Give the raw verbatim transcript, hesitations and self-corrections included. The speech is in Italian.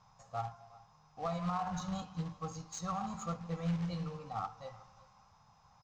o ai margini in posizioni fortemente illuminate.